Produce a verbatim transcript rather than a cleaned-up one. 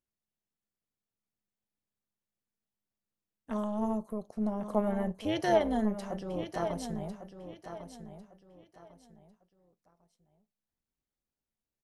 아, 그렇구나. 그러면은 필드에는 자주 나가시나요?